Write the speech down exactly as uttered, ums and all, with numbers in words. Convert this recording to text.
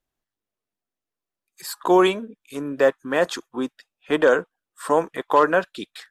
Scoring in that match with header from a corner kick.